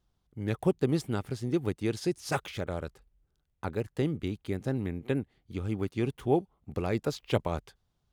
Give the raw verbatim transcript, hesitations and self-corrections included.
مےٚ کھوٚت تٔمس نفرٕ سٕنٛد ؤتیرٕ سۭتۍ سخ شرارت۔ اگر تٔمۍ بیٚیہ کینژن منٹن یہوے ؤتیرٕ تھوو، بہٕ لایہ تس چپاتھ۔